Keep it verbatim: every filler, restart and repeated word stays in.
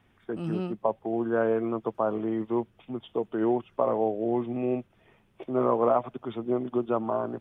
εκεί mm-hmm. η Παπούλια, η Έλληνα Τοπαλίδου, με τους τοπιούς, τους παραγωγούς μου, την σενεργογράφο του Κωνσταντίνου Κοντζαμάνη.